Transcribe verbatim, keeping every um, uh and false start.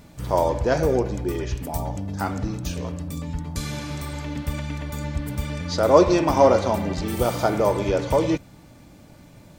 تا ده اردیبهشت ماه تمدید شد. سرای مهارت آموزی و خلاقیت‌های